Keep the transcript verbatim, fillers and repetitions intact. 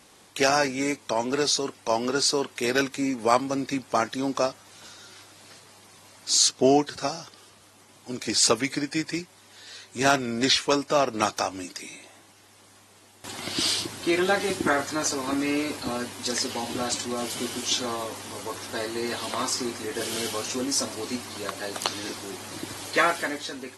क्या ये कांग्रेस और कांग्रेस और केरल की वामपंथी पार्टियों का सपोर्ट था, उनकी स्वीकृति थी, या निष्फलता और नाकामी थी? केरला के प्रार्थना सभा में जैसे बॉम्ब ब्लास्ट हुआ उसके कुछ वक्त पहले हमास के एक लीडर ने वर्चुअली संबोधित किया था एक भीड़ को, क्या कनेक्शन देखते